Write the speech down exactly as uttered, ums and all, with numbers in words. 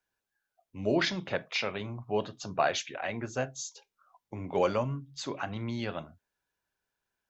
Motion Capturing wurde zum Beispiel eingesetzt, um Gollum zu animieren.